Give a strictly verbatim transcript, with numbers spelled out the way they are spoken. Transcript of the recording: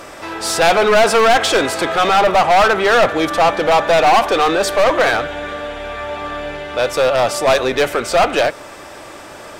Seven resurrections to come out of the heart of Europe. We've talked about that often on this program. That's a, a slightly different subject.